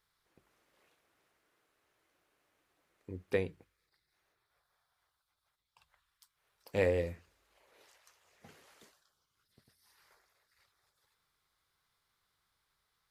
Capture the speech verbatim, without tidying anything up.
Tem, é,